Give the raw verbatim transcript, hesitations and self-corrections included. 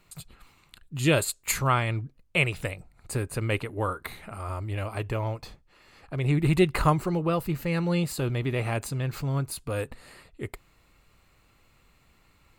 just trying anything to, to make it work. Um, you know, I don't, I mean, he he did come from a wealthy family, so maybe they had some influence, but it,